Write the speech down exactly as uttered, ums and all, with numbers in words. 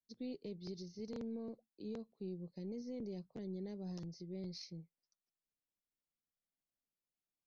ebyiri zirimo iyo kwibuka n'izindi yakoranye n'abahanzi benshi.